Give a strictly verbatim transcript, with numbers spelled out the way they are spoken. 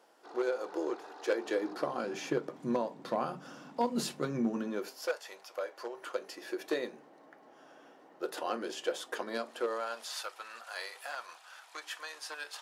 We're aboard J J Pryor's ship Mark Pryor on the spring morning of thirteenth of April twenty fifteen. The time is just coming up to around seven A M, which means that it's